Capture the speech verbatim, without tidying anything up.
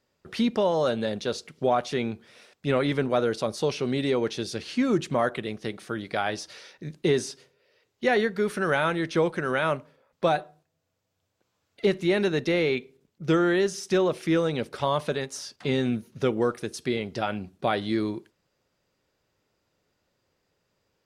people, and then just watching, you know, even whether it's on social media, which is a huge marketing thing for you guys, is, yeah, you're goofing around, you're joking around, but at the end of the day, there is still a feeling of confidence in the work that's being done by you.